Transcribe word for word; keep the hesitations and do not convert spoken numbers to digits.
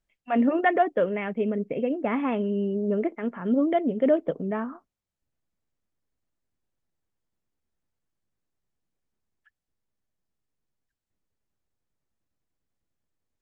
Mình hướng đến đối tượng nào thì mình sẽ gắn trả hàng những cái sản phẩm hướng đến những cái đối tượng đó.